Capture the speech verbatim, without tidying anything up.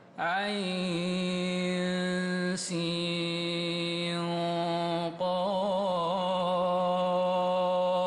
عين سين